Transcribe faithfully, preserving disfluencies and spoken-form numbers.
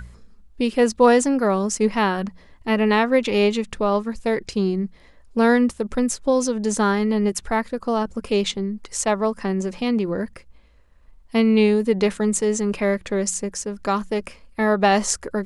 because boys and girls who had, at an average age of twelve or thirteen, learned the principles of design and its practical application to several kinds of handiwork, and knew the differences and characteristics of Gothic, Arabesque, or